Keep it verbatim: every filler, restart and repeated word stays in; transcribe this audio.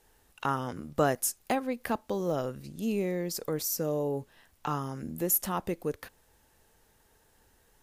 Um, but every couple of years or so, um, this topic would